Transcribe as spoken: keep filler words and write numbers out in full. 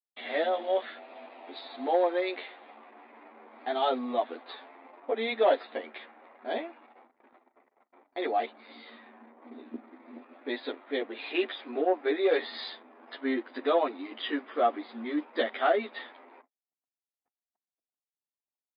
hair off this morning, and I love it. What do you guys think? Eh? Anyway, there's, a, there'll be heaps more videos to be to go on YouTube throughout this new decade.